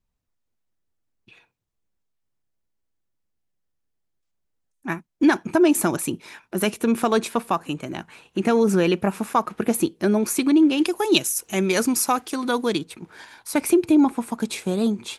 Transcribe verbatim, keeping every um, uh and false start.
Ah, não, também são assim. Mas é que tu me falou de fofoca, entendeu? Então eu uso ele pra fofoca, porque assim, eu não sigo ninguém que eu conheço. É mesmo só aquilo do algoritmo. Só que sempre tem uma fofoca diferente.